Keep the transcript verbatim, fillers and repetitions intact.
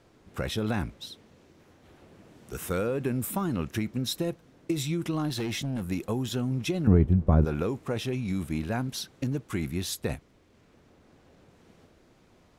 pressure lamps. The third and final treatment step is utilization of the ozone generated by the low-pressure U V lamps in the previous step.